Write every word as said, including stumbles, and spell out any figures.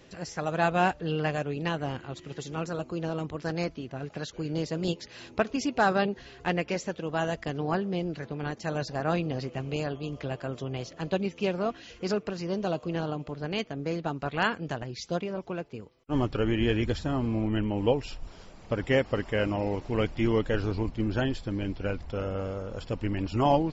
Es celebrava la garoinada. Els professionals de la cuina de l'Empordanet i d'altres cuiners amics participaven en aquesta trobada que anualment ret homenatge a les garoines i també el vincle que els uneix. Antoni Izquierdo és el president de la cuina de l'Empordanet. Amb ell van parlar de la història del col·lectiu. No m'atreviria a dir que estem en un moment molt dolç. Per què? Perquè en el col·lectiu aquests dos últims anys també han entrat eh, establiments nous.